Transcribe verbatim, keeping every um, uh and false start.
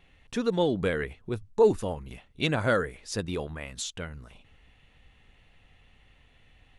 "To the mulberry, with both on you, in a hurry," said the old man sternly.